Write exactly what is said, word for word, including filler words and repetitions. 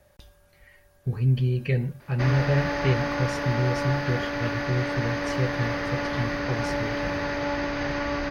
Wohingegen andere den kostenlosen, durch Werbung finanzierten Vertrieb auswählen.